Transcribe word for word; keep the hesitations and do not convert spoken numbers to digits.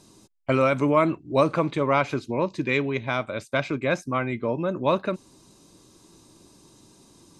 Hello, everyone. Welcome to Arash's World. Today we have a special guest, Marnie Goldman. Welcome.